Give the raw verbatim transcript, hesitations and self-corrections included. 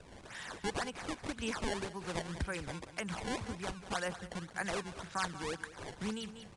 With unacceptably high levels of unemployment and hordes of young South Africans unable to find work, we need